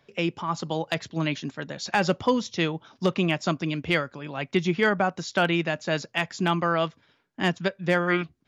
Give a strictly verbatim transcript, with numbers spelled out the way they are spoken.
a possible explanation for this, as opposed to looking at something empirically. Like, did you hear about the study that says X number of, that's very